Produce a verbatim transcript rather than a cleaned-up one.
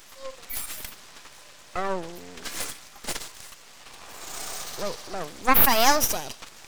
Oh. Well, no, Raphael said.